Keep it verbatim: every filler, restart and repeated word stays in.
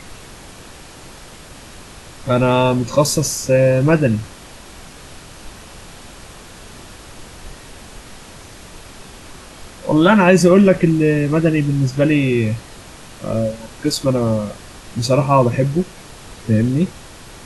انا متخصص آه، مدني. والله انا عايز اقول لك ان مدني بالنسبه لي آه، قسم انا بصراحه بحبه، فاهمني.